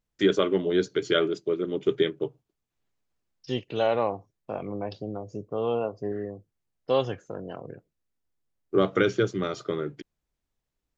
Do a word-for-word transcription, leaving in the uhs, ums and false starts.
sí es algo muy especial después de mucho tiempo. Sí, claro, o sea, me imagino, sí, todo así, todo se extraña, obvio. Lo aprecias más con el tiempo.